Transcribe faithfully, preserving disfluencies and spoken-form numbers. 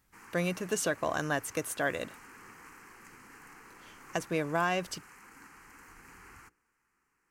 Bring it to the circle and let's get started. As we arrive to